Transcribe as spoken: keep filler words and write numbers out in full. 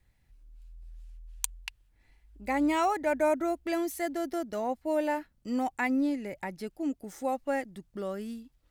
Ganyawo ɖɔɖɔɖo kple ŋusẽdodo dɔwɔƒewo la nɔ anyi le Agyekum Kufuor ƒe dukplɔɣi.